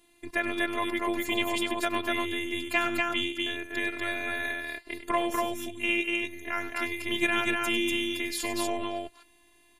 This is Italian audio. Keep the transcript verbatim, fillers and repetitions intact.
all'interno del nostro confini ospitano dei campi per profughi e anche migranti che sono